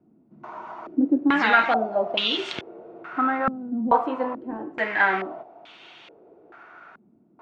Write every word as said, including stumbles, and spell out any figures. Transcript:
Look at that. Zoom up on the little thingies. Oh my god. Four season cats and um